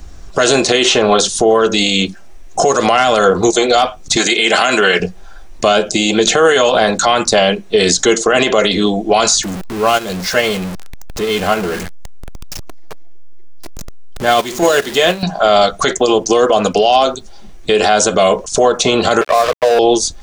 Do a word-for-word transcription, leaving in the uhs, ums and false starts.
presentation was for the quarter miler moving up to the eight hundred, but the material and content is good for anybody who wants to run and train the eight hundred. Now, before I begin, a quick little blurb on the blog. It has about fourteen hundred articles